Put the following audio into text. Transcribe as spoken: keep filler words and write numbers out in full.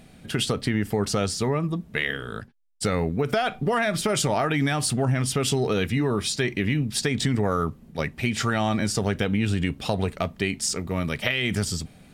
Twitch.tv forward slash Zoran the Bear. So with that, Warhammer Special, I already announced the Warhammer Special. Uh, if you are stay, if you stay tuned to our like Patreon and stuff like that, we usually do public updates of going like, hey, this is